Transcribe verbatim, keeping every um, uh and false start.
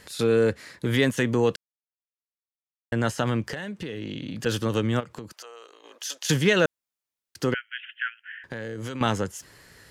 Czy więcej było na samym kempie i też w Nowym Jorku? Kto, czy, czy wiele, które byś chciał wymazać?